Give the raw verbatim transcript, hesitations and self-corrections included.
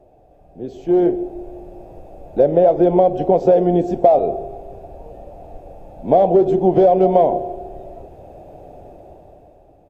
Messieurs les maires et membres du conseil municipal, membres du gouvernement,